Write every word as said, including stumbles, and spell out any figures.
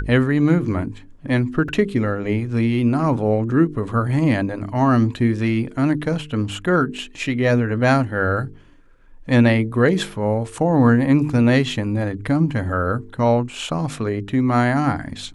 every movement, and particularly the novel droop of her hand and arm to the unaccustomed skirts she gathered about her, and a graceful forward inclination that had come to her, called softly to my eyes.